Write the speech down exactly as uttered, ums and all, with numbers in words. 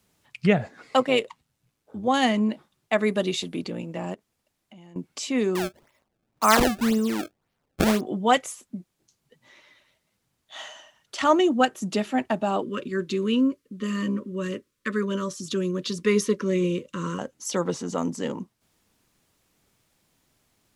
Yeah. Okay. One, everybody should be doing that. And two, are you, what's, tell me what's different about what you're doing than what everyone else is doing, which is basically uh, services on Zoom.